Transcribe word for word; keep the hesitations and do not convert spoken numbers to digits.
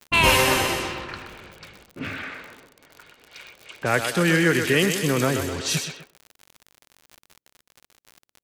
滝というより元気のない虫。